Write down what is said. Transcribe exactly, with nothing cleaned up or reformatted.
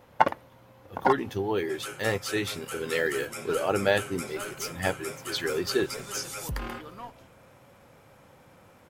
According to lawyers, annexation of an area would automatically make its inhabitants Israeli citizens.